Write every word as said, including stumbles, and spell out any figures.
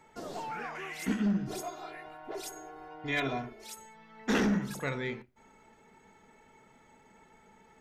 Mierda. Perdí.